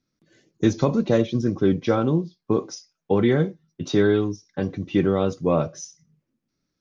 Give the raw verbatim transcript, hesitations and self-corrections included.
His publications include journals, books, audio, materials, and computerized works.